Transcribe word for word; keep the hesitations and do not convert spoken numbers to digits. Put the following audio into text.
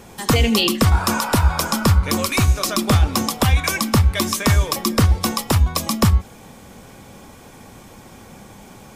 Hacer mix. ¡Qué bonito San Juan! ¡Ayrún, Caicedo!